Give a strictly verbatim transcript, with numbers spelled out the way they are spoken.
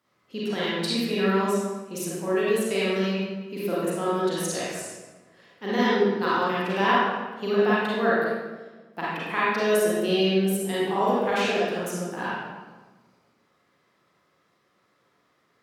He planned two funerals, he supported his family, he focused on logistics. And then, not long after that, he went back to work, back to practice and games and all the pressure that comes with that.